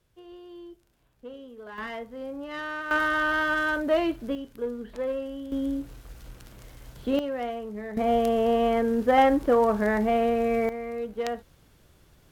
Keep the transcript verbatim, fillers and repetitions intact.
He lies in yonder's deep blue sea. She wrung her hands and tore her hair just